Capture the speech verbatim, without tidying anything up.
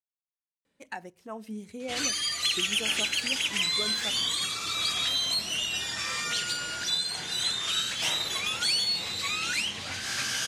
avec l'envie réelle de vous en sortir une bonne fois.